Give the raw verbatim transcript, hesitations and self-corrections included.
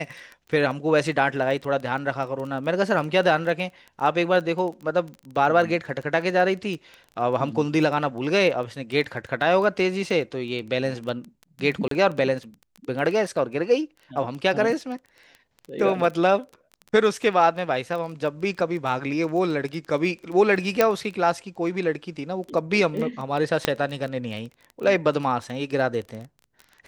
फिर हमको वैसी डांट लगाई, थोड़ा ध्यान रखा करो ना। मैंने कहा सर हम क्या ध्यान रखें, आप एक बार देखो, मतलब बार बार गेट खटखटा के जा रही थी, अब हम कुंडी लगाना भूल गए, अब इसने गेट खटखटाया होगा तेजी से, तो ये बैलेंस बन गेट खुल गया और बैलेंस बिगड़ गया इसका और गिर गई, अब हम क्या करें इसमें। तो मतलब फिर उसके बाद में भाई साहब हम जब भी कभी भाग लिए, वो लड़की कभी, वो लड़की क्या उसकी क्लास की कोई भी लड़की थी ना, वो कभी हम हमारे साथ शैतानी करने नहीं आई, बोला ये बदमाश हैं, ये गिरा देते हैं।